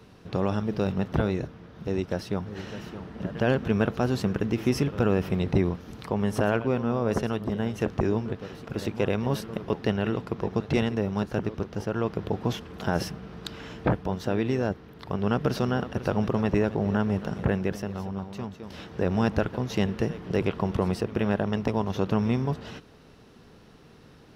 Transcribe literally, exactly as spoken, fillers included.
en todos los ámbitos de nuestra vida. Dedicación. Dar el primer paso siempre es difícil, pero definitivo. Comenzar algo de nuevo a veces nos llena de incertidumbre, pero si queremos obtener lo que pocos tienen, debemos estar dispuestos a hacer lo que pocos hacen. Responsabilidad. Cuando una persona está comprometida con una meta, rendirse no es una opción. Debemos estar conscientes de que el compromiso es primeramente con nosotros mismos